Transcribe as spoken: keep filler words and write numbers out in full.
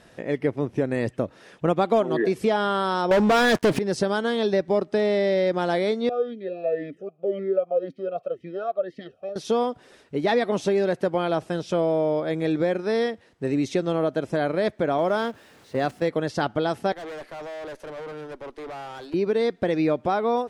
el que funcione esto. Bueno, Paco, Muy noticia bien. bomba este fin de semana en el deporte malagueño, en el fútbol modesto de nuestra ciudad, con ese ascenso. Ya había conseguido el Estepona el ascenso en el verde, de división de honor a tercera red, pero ahora se hace con esa plaza que había dejado la Extremadura Unión Deportiva libre, previo pago,